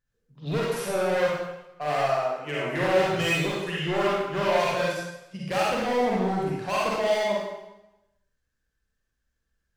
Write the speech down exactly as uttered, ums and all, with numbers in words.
look for, uh, you know, your opening, look for your, your offense. He got the ball removed, he caught the ball